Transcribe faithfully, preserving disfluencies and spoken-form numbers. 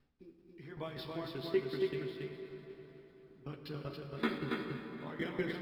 hereby swears a secrecy, but uh, I got